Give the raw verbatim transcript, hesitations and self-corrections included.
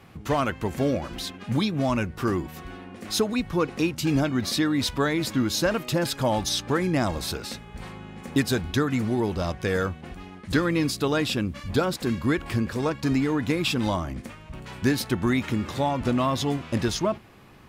Product performs. We wanted proof. So we put eighteen hundred series sprays through a set of tests called Spraynalysis. It's a dirty world out there. During installation, dust and grit can collect in the irrigation line. This debris can clog the nozzle and disrupt